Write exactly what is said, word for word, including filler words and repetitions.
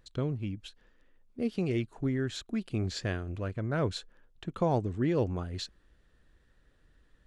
stone heaps, making a queer squeaking sound like a mouse to call the real mice.